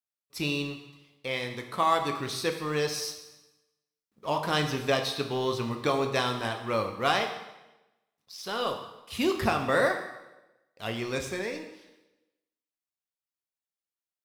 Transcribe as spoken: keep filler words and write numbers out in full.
and the carb, the cruciferous, all kinds of vegetables, and we're going down that road, right? So, cucumber, are you listening?